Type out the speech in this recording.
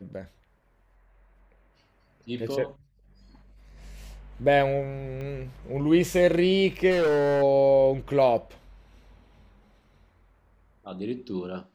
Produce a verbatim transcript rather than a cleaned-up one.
Beh. Tipo? Beh, un, un Luis Enrique o un Klopp. Addirittura.